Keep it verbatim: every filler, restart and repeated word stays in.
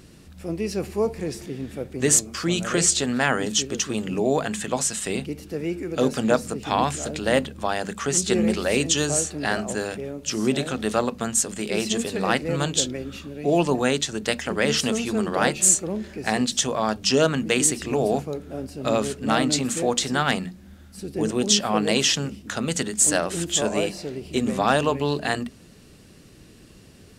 This pre-Christian marriage between law and philosophy opened up the path that led via the Christian Middle Ages and the juridical developments of the Age of Enlightenment all the way to the Declaration of Human Rights and to our German Basic Law of nineteen forty-nine, with which our nation committed itself to the inviolable and